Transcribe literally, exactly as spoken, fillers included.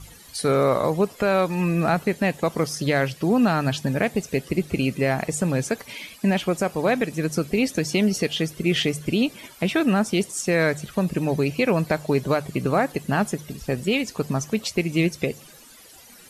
Вот э, ответ на этот вопрос я жду на наш номера пять пять три три для смс-ок и наш WhatsApp и Viber девятьсот три сто семьдесят шестьдесят три шестьдесят три. А еще у нас есть телефон прямого эфира, он такой два три два пятнадцать пятьдесят девять, код Москвы четыреста девяносто пять.